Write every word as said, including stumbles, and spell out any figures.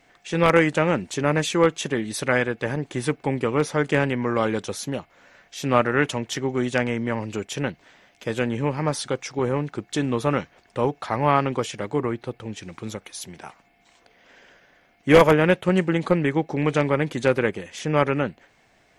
신화르 의장은 지난해 시월 칠일 이스라엘에 대한 기습 공격을 설계한 인물로 알려졌으며 신화르를 정치국 의장에 임명한 조치는 개전 이후 하마스가 추구해온 급진 노선을 더욱 강화하는 것이라고 로이터 통신은 분석했습니다. 이와 관련해 토니 블링컨 미국 국무장관은 기자들에게 신화르는